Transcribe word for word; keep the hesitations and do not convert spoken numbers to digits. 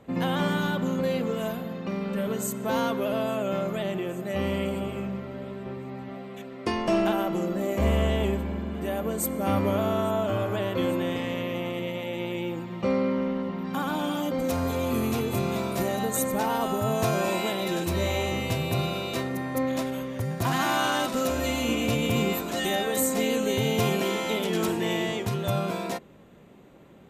I believe that there is power in your name. I believe there is power in your name. I believe there is power in your name. I believe there is healing in your name, Lord.